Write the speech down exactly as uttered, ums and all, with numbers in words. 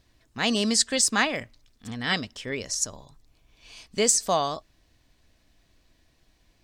My name is Chris Meyer, and I'm a curious soul. This fall,